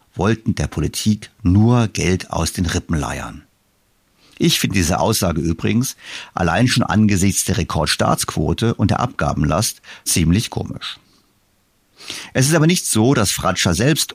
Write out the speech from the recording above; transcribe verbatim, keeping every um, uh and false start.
wollten der Politik nur Geld aus den Rippen leiern. Ich finde diese Aussage übrigens allein schon angesichts der Rekordstaatsquote und der Abgabenlast ziemlich komisch. Es ist aber nicht so, dass Fratscher selbst